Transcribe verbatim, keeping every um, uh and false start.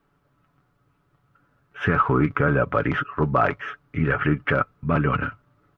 Se adjudica la París-Roubaix y la Frecha Wallona.